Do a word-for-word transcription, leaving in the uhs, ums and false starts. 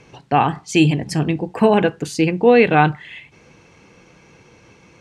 siihen, että se on niin kuin koodattu siihen koiraan.